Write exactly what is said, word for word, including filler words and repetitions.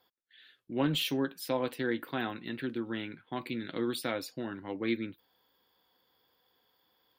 One short, solitary clown entered the ring honking an oversized horn while waving